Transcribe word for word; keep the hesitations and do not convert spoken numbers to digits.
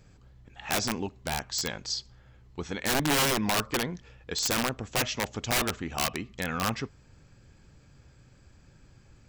and hasn't looked back since. With an M B A in marketing, a semi-professional photography hobby, and an entrepreneur